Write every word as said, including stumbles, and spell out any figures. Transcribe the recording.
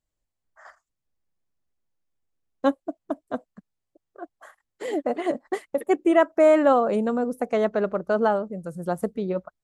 Es que tira pelo y no me gusta que haya pelo por todos lados, y entonces la cepillo.